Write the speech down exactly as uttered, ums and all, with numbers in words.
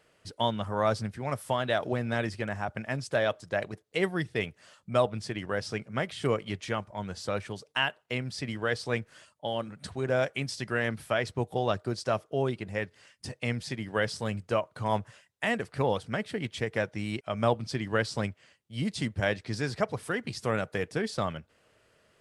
on the horizon. If you want to find out when that is going to happen and stay up to date with everything Melbourne City Wrestling, make sure you jump on the socials at M City Wrestling on Twitter, Instagram, Facebook, all that good stuff, or you can head to m city wrestling dot com. And of course, make sure you check out the uh, Melbourne City Wrestling YouTube page, because there's a couple of freebies thrown up there too, Simon.